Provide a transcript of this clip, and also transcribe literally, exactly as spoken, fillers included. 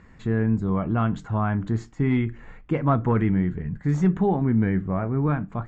or at lunchtime, just to get my body moving, because it's important we move, right? We weren't fucking